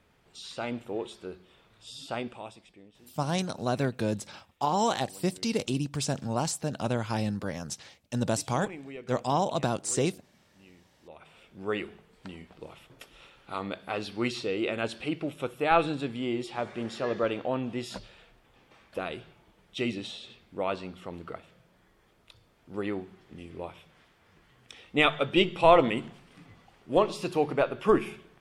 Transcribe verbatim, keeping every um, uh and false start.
same thoughts, the same past experiences. Fine leather goods, all at fifty to eighty percent less than other high-end brands. And the best part, they're all about safe... New life, real new life. Um, as we see, and as people for thousands of years have been celebrating on this day, Jesus rising from the grave. Real new life. Now, a big part of me wants to talk about the proof.